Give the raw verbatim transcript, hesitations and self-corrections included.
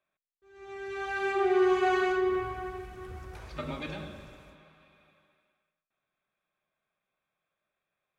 Sag mal bitte.